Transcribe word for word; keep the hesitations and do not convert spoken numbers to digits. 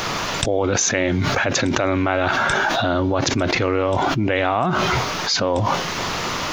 all the same pattern, doesn't matter uh, what material they are. So